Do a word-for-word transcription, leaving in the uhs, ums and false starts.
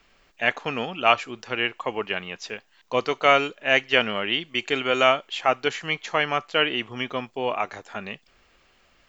এখনও লাশ উদ্ধারের খবর জানিয়েছে। গতকাল এক জানুয়ারি বিকেলবেলা সাত দশমিক ছয় মাত্রার এই ভূমিকম্প আঘাত হানে।